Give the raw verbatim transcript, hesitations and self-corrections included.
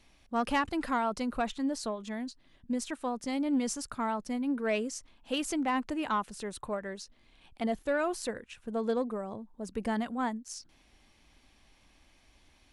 While Captain Carlton questioned the soldiers, Mister Fulton and Missus Carlton and Grace hastened back to the officers' quarters, and a thorough search for the little girl was begun at once.